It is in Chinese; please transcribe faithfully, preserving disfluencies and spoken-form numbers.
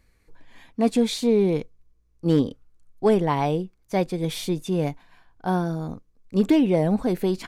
那就是你未来在这个世界，呃，你对人会非常